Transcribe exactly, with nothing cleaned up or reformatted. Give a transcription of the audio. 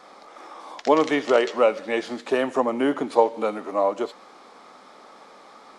One of these resignations came from a new consultant endocrinologist